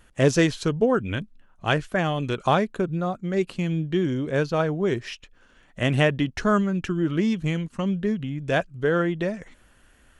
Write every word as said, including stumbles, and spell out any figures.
As a subordinate, I found that I could not make him do as I wished, and had determined to relieve him from duty that very day.